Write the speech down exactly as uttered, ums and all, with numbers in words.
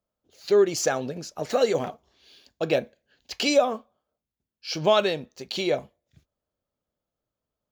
thirty soundings. I'll tell you how. Again, Tekiah, Shvarim, Tekiah,